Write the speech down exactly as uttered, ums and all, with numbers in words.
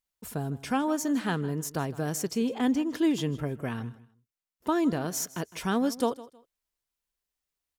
Firm Trowers and Hamlin's Diversity and Inclusion Programme. Find us at trowers dot